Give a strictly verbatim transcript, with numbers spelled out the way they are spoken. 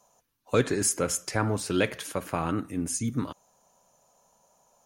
Heute ist das Thermoselect-Verfahren in sieben